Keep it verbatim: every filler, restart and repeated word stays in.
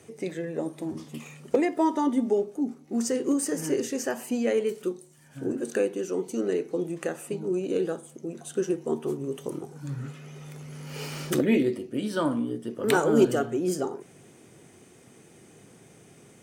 C'était que je l'ai entendu. On ne l'a pas entendu beaucoup. Ou c'est, ou c'est, c'est chez sa fille à Eleto. Oui, parce qu'elle était gentille, on allait prendre du café. Oui, et là, oui, parce que je ne l'ai pas entendu autrement. Lui, il était paysan, il était pas. Ah oui, il était un paysan.